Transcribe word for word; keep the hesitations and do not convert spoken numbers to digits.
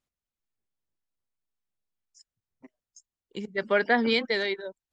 Y si te portas bien, te doy dos.